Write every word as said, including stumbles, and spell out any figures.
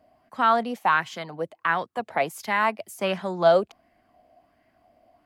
quality fashion without the price tag. Say hello